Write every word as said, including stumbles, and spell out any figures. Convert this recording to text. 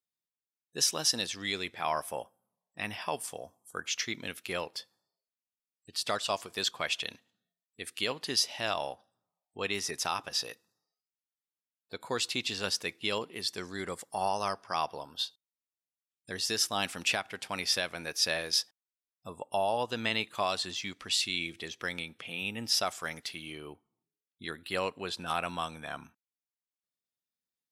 This lesson is really powerful and helpful for its treatment of guilt. It starts off with this question: if guilt is hell, what is its opposite? The Course teaches us that guilt is the root of all our problems. There's this line from chapter twenty-seven that says, "Of all the many causes you perceived as bringing pain and suffering to you, your guilt was not among them."